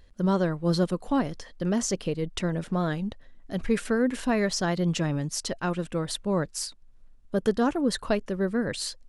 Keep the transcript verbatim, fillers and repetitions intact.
The mother was of a quiet, domesticated turn of mind, and preferred fireside enjoyments to out-of-door sports. But the daughter was quite the reverse,